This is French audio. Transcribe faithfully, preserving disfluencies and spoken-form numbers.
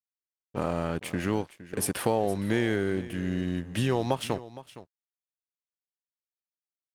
Bah toujours. Et cette fois on met euh, du billet en marchand.